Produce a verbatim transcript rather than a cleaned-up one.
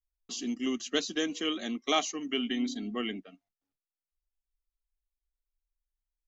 includes residential and classroom buildings in Burlington.